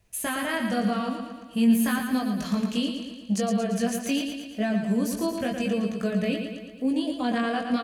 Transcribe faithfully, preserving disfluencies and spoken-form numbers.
सारा दबाव, हिंसात्मक धम्की, जबरजस्ती र घुसको प्रतिरोध गर्दै उनी अदालतमा